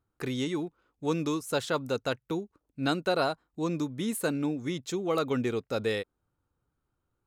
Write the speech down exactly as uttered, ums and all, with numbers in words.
ಕ್ರಿಯೆಯು ಒಂದು ಸಶಬ್ದ ತಟ್ಟು ನಂತರ ಒಂದು ಬೀಸನ್ನು ವೀಚು ಒಳಗೊಂಡಿರುತ್ತದೆ.